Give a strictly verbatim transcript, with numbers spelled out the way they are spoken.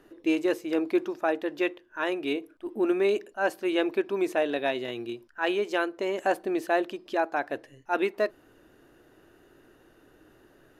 तेजस M के to fighter jet आएंगे तो उनमें अस्त्र एम के टू मिसाइल लगाई जाएंगी। आइए जानते हैं अस्त्र मिसाइल की क्या ताकत है। अभी तक